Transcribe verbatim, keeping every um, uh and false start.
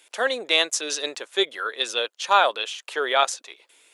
Turning dances into figure is a childish curiosity.